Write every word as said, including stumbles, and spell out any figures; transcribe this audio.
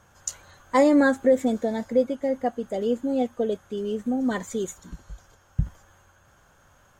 Además presenta una crítica al capitalismo y al colectivismo marxista.